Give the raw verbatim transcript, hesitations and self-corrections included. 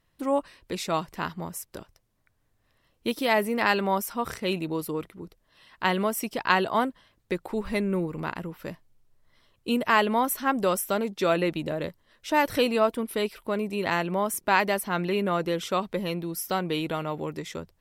رو به شاه طهماسب داد. یکی از این الماس‌ها خیلی بزرگ بود. الماسی که الان به کوه نور معروفه. این الماس هم داستان جالبی داره. شاید خیلی هاتون فکر کنید این الماس بعد از حمله نادرشاه به هندوستان به ایران آورده شد.